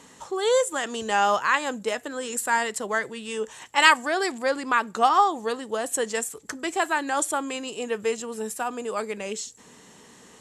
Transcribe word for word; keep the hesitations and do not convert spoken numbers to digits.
please let me know. I am definitely excited to work with you. And I really, really, my goal really was to just, because I know so many individuals and so many organizations,